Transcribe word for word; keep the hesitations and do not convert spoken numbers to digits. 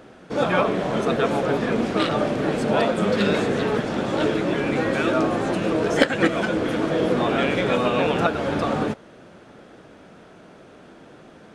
Ja, das hat ja auch ein